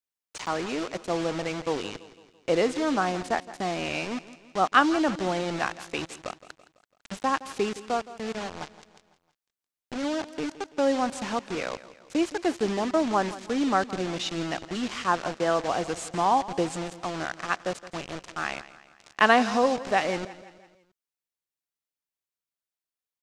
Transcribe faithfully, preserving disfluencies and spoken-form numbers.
tell you it's a limiting belief. It is your mindset saying, well, I'm going to blame that Facebook. Is that Facebook you don't like? You know what? Facebook really wants to help you. Facebook is the number one free marketing machine that we have available as a small business owner at this point in time. And I hope that in